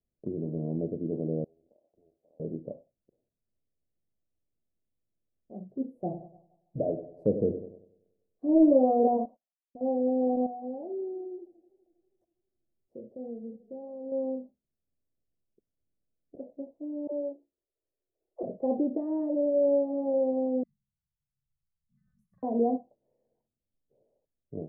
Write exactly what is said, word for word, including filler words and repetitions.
Quindi non ho mai capito qual è la verità. Ma chissà. Dai, so te. Allora, ehm, cerchiamo, cerchiamo. Capitale Italia? No.